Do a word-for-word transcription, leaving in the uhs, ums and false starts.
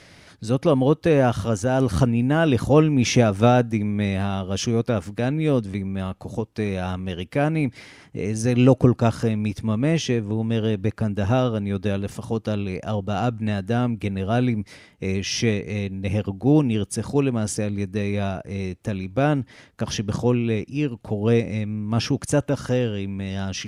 זאת למרות ההכרזה על חנינה לכל מי שעבד עם הרשויות האפגניות ועם הכוחות האמריקנים. זה לא כל כך מתממש, והוא אומר בקנדהר, אני יודע לפחות על ארבעה בני אדם, גנרלים שנהרגו, נרצחו למעשה על ידי הטליבן, כך שבכל עיר קורה משהו קצת אחר עם השלטון.